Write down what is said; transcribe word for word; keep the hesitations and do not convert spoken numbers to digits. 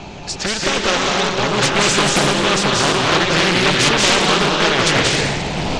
સ્થિરતા ધનુષનો સંસારમાં સુધારો કરીને લક્ષ્યમાં મદદ કરે છે.